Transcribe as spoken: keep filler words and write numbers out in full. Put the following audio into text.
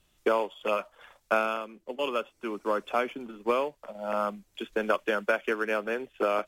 goals. So um, a lot of that's to do with rotations as well. Um, just end up down back every now and then. So